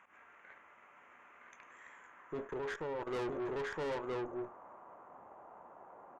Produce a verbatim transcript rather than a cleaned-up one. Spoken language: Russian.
У прошлого в долгу, прошлого в долгу.